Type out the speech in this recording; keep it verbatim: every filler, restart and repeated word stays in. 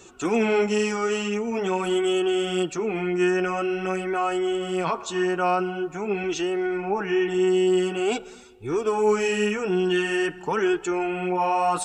중기의 운요잉이니 중기는 의명이 합실한 중심 원리니 유도의 윤집 골중과